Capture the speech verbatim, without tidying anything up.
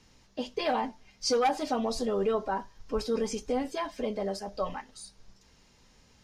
Esteban llegó a ser famoso en Europa por su resistencia frente a los otomanos.